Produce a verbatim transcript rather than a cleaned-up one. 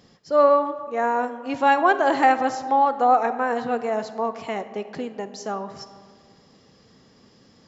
So yeah, if I want to have a small dog, I might as well get a small cat. They clean themselves.